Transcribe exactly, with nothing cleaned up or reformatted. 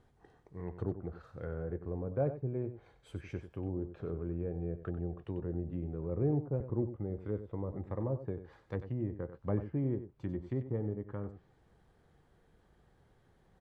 крупных рекламодателей, существует влияние конъюнктуры медийного рынка, крупные средства информации, такие как большие телесети американские,